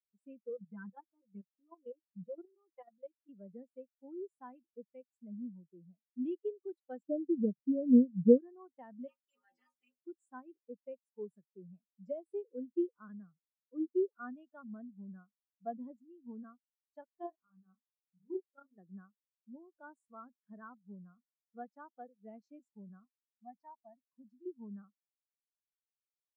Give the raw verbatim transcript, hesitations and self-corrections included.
से तो ज्यादातर व्यक्तियों में जोड़ों टैबलेट की वजह से कोई साइड इफेक्ट्स नहीं होते हैं, लेकिन कुछ परसेंट व्यक्तियों में जोड़ों टैबलेट की वजह से कुछ साइड इफेक्ट्स हो सकते हैं, जैसे उल्टी आना, उल्टी आने का मन होना, बदहजमी होना, चक्कर आना, भूख कम लगना, मुंह का स्वाद खराब होना, त्वचा पर रैशेस होना, त्वचा पर खुजली होना,